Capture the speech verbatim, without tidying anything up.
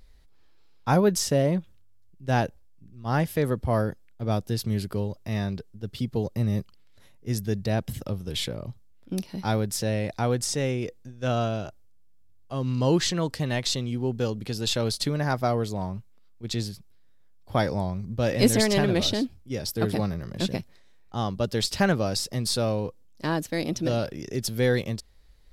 I would say that my favorite part about this musical and the people in it is the depth of the show. Okay. I would say I would say the emotional connection you will build, because the show is two and a half hours long, which is quite long. But and is there an intermission? Yes, there's okay. one intermission. Okay. Um, but there's ten of us, and so ah, it's very intimate. The, it's very intimate.